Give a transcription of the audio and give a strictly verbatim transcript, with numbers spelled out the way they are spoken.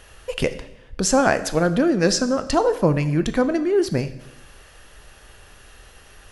Naked. Besides, when I'm doing this, I'm not telephoning you to come and amuse me.